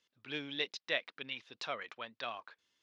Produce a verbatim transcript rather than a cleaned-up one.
The blue lit deck beneath the turret went dark.